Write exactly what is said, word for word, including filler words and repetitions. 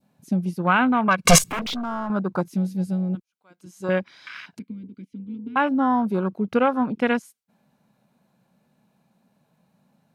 wizualną, artystyczną, edukacją związaną na przykład z taką edukacją globalną, wielokulturową i teraz